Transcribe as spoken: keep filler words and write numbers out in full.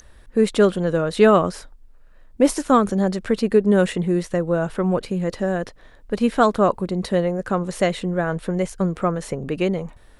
Whose children are those? Yours? Mister Thornton had a pretty good notion whose they were from what he had heard, but he felt awkward in turning the conversation round from this unpromising beginning.